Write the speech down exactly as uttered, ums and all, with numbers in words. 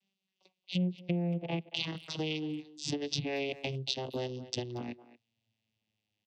Interred at Kathleen Cemetery in Dublin, Denmark.